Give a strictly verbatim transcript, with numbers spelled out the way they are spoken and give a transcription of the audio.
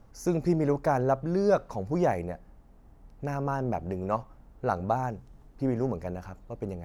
ซึ่งพี่มีรู้การรับเลือกของผู้ใหญ่เนี่ยหน้าม่านแบบหนึ่งเนาะหลังบ้านพี่ไม่รู้เหมือนกันนะครับว่าเป็นยังไง